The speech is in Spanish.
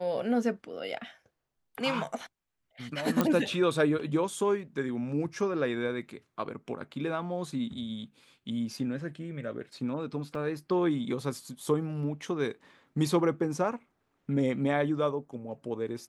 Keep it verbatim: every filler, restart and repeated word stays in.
no se pudo ya. Ni modo. No, no está chido. O sea, yo, yo soy, te digo, mucho de la idea de que, a ver, por aquí le damos y, y, y si no es aquí, mira, a ver, si no, de todo está esto. Y, o sea, s- soy mucho de. Mi sobrepensar me, me ha ayudado como a poder